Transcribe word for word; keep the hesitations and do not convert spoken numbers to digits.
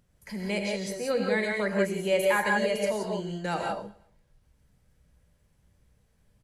connection, still yearning for his yes after he has told me no.